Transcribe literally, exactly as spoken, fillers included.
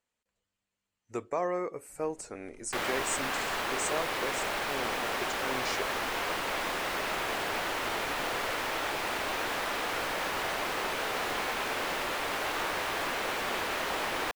The borough of Felton is adjacent to the southwest corner of the township.